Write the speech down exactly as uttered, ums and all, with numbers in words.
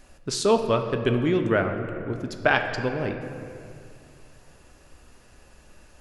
The sofa had been wheeled round with its back to the light.